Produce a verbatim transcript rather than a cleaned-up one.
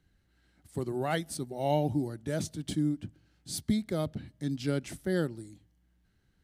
For the rights of all who are destitute, speak up and judge fairly.